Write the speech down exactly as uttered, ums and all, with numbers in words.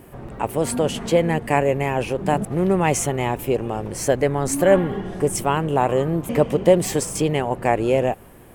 A fost o scenă care ne-a ajutat nu numai să ne afirmăm, să demonstrăm câțiva ani la rând că putem susține o carieră.